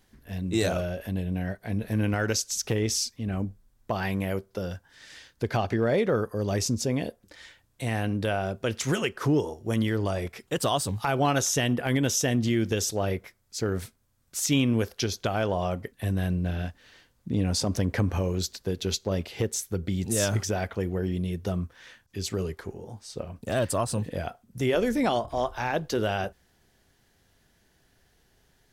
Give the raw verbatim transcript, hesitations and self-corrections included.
And, yeah. uh, and in our, and in an artist's case, you know, buying out the, the copyright or, or licensing it. And, uh, but it's really cool when you're like, it's awesome. I want to send, I'm going to send you this like sort of scene with just dialogue, and then, uh, you know, something composed that just like hits the beats yeah. exactly where you need them is really cool. So yeah, it's awesome. Yeah. The other thing I'll, I'll add to that,